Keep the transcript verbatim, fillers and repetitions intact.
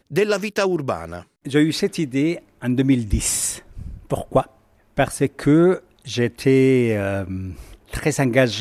della vita urbana. J'ai eu cette idée en deux mille dix. Pourquoi? Parce que j'étais euh, très engagé